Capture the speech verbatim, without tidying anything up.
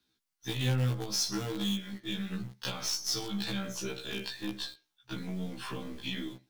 The era was swirling in dust so intense that it hid the moon from view.